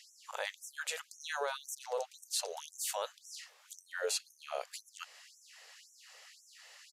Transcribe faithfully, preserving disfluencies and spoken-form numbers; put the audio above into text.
I encourage you to play around with it a little bit. It's a lot of fun. Here's uh,